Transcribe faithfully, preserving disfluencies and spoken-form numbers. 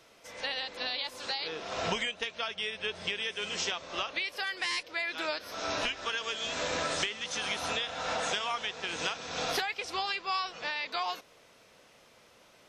Evet, yesterday. Bugün tekrar geri dö geriye dönüş yaptılar. We turn back very good. Türk voleybolunun belli çizgisini devam ettirdiler. Turkish volleyball uh, goes